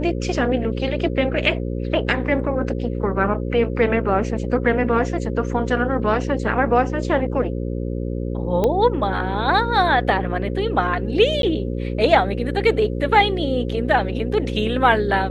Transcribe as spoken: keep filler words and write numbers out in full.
দিচ্ছিস আমি লুকিয়ে লুকিয়ে প্রেম করি। আমি প্রেম করবো তো কি করবো, আমার প্রেম প্রেমের বয়স হয়েছে, তোর প্রেমের বয়স হয়েছে, তোর ফোন চালানোর বয়স হয়েছে, আমার বয়স হয়েছে, আমি করি। ও মা, তার মানে তুই মানলি? এই আমি কিন্তু তোকে দেখতে পাইনি, কিন্তু আমি কিন্তু ঢিল মারলাম।